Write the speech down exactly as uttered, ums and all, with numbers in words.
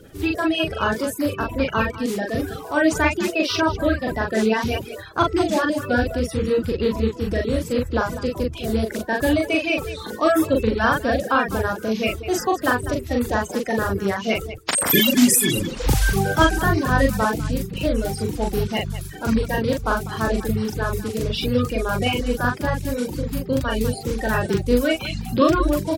Africa में एक artist ने अपने आर्ट की लगन और रिसाइकलिंग के शौक को इकट्ठा कर लिया है। अपने जोहानिसबर्ग के स्टूडियो के इर्द गिर्द की गलियों से प्लास्टिक के थैले इकट्ठा कर लेते हैं और उनको पिघलाकर आर्ट बनाते हैं। इसको प्लास्टिक फैंटास्टिक का नाम दिया है। पाकिस्तान भारत बातचीत फिर मनसूख हो गई है। अमेरिका ने पाक भारत इस्लाम की मशीनों के माबैन मुज़ाकरात की मनसूखी को मायूस करार देते हुए दोनों मुल्कों